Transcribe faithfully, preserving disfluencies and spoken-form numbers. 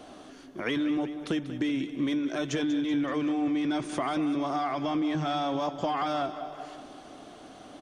علم الطب من أجل العلوم نفعا وأعظمها وقعا،